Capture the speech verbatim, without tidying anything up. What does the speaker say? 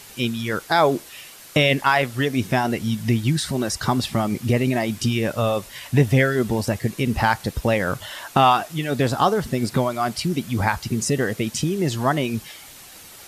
in, year out. And I've really found that you, the usefulness comes from getting an idea of the variables that could impact a player. Uh, you know, there's other things going on, too, that you have to consider. If a team is running